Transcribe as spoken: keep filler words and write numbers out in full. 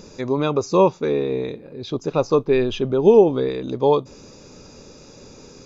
והוא אומר בסוף שהוא צריך לעשות שברור ולברור